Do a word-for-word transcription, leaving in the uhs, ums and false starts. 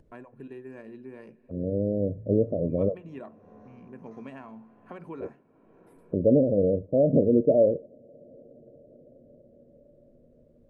ไปลงขึ้นเรื่อยๆเรื่อยอ๋ออายุขายๆผมว่าไว้ไม่ดีหรอกอืมเป็นผมผมไม่เอา ถ้าเป็นคุณล่ะผมก็ไม่เอาเพราะว่าผมก็ไม่รู้จะเอา